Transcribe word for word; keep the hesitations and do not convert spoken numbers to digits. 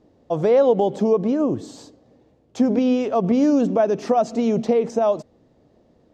available to abuse, to be abused by the trustee who takes out